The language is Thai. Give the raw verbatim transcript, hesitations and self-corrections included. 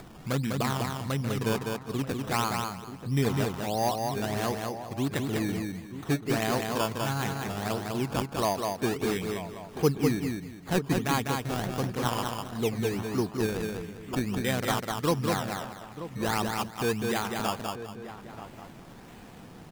ไม่มีบ้านไม่มีรถรู้จักจ้างเหนื่อยแล้วท้อแล้วรู้จักลืมทุกข์แล้วร้องไห้แล้วรู้จักปลอบตัวเองคนอื่นถ้าคุณได้ก็แค่ต้นกล้าลงมือปลูกเลยจึงได้รับร่มเงายามอับเกินยามดับ